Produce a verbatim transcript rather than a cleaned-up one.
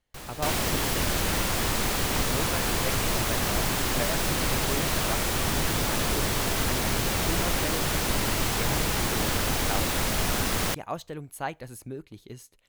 Aber auch so sein Effekt der ersten Person macht eine Filmausstellung. Die Ausstellung zeigt, dass es möglich ist,